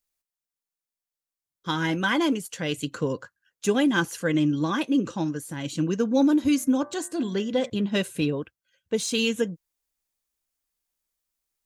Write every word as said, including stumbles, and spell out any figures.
Hi, my name is Tracy Cook. Join us for an enlightening conversation with a woman who's not just a leader in her field, but she is a